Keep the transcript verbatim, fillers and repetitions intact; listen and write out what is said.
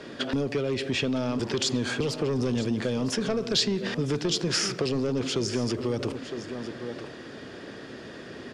My opieraliśmy się na wytycznych rozporządzenia wynikających, ale też i wytycznych sporządzonych przez Związek Powiatów.